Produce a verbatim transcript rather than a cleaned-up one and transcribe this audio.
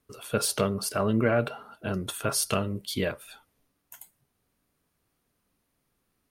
Festung Stalingrad and Festung Kiev.